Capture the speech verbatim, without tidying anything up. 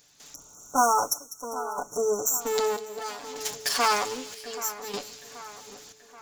But there is no one come with me.